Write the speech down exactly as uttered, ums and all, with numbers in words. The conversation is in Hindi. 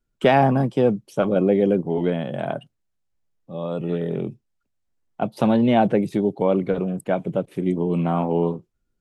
क्या है ना कि अब सब अलग अलग हो गए हैं यार। और अब समझ नहीं आता किसी को कॉल करूं, क्या पता फ्री हो ना हो।